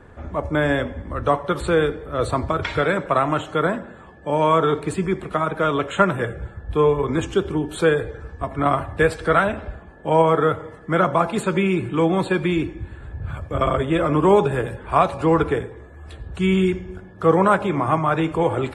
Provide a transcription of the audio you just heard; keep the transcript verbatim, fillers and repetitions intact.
अपने डॉक्टर से संपर्क करें, परामर्श करें और किसी भी प्रकार का लक्षण है तो निश्चित रूप से अपना टेस्ट कराएं। और मेरा बाकी सभी लोगों से भी ये अनुरोध है हाथ जोड़ के कि कोरोना की महामारी को हल्के